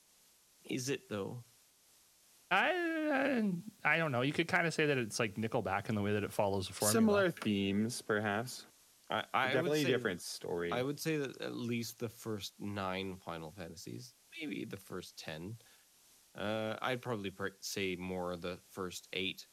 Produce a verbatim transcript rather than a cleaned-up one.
Is it though? I I don't know. You could kind of say that it's like Nickelback in the way that it follows a formula. Similar themes, perhaps. I, I definitely different story. I would say that at least the first nine Final Fantasies, maybe the first ten. Uh, I'd probably say more the first eight